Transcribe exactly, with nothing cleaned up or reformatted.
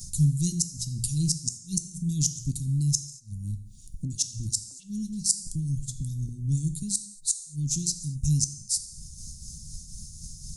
convinced that in case decisive measures become necessary, we should be silently supported by our workers, soldiers and peasants.